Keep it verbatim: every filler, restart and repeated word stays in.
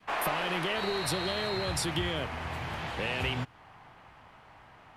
Finding Edwards-Helaire once again. And he